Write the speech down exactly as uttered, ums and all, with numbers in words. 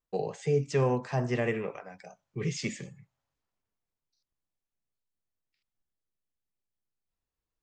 こう、成長を感じられるのがなんか嬉しいですよね。